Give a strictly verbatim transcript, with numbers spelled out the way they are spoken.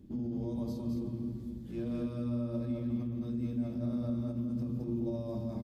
ورسوله يا أيها الذين آمنوا اتقوا الله